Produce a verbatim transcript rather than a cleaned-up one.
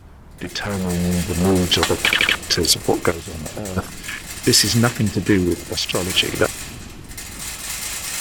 determine the moods or the characters of what goes on at Earth. This is nothing to do with astrology. That